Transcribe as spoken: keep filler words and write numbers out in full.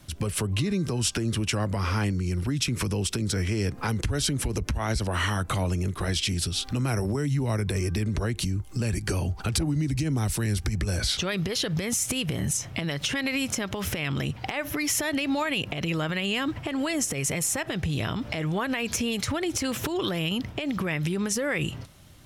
But forgetting those things which are behind me and reaching for those things ahead, I'm pressing for the prize of a higher calling in Christ Jesus. No matter where you are today, it didn't break you. Let it go. Until we meet again, my friends, be blessed. Join Bishop Ben Stevens and the Trinity Temple family every Sunday morning at eleven a.m. and Wednesdays at seven p.m. at one nineteen twenty-two Food Lane in Grandview, Missouri.